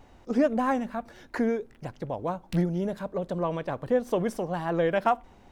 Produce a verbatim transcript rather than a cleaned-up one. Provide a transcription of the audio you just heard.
เลือกได้นะครับคืออยากจะบอกว่าวิวนี้นะครับเราจำลองมาจากประเทศสวิตเซอร์แลนด์เลยนะครับ